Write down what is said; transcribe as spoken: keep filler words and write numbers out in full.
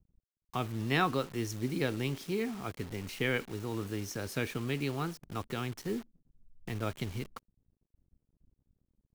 I've now got this video link here. I could then share it with all of these uh, social media ones, not going to, and I can hit